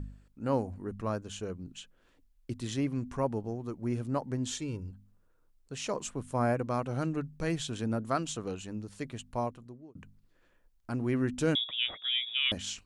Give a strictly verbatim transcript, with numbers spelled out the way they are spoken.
"No," replied the servants. "It is even probable that we have not been seen. The shots were fired about a hundred paces in advance of us in the thickest part of the wood, and we returned." Yes.